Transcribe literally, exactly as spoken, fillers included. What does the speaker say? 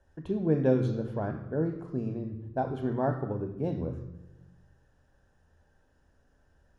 There are two windows in the front, very clean, and that was remarkable to begin with.